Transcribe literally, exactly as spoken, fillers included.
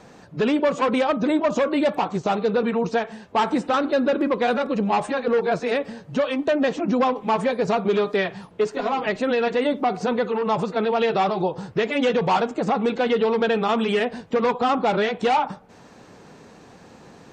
दलीप और सोढी, अब दलीप और सोढी के पाकिस्तान के अंदर भी रूट्स हैं, पाकिस्तान के अंदर भी बकायदा कुछ माफिया के लोग ऐसे हैं जो इंटरनेशनल जुआ माफिया के साथ मिले होते हैं। इसके खिलाफ एक्शन लेना चाहिए पाकिस्तान के कानून नाफिज करने वाले इदारों को। देखें ये जो भारत के साथ मिलकर ये जो लोग मैंने नाम लिए हैं, जो लोग काम कर रहे हैं, क्या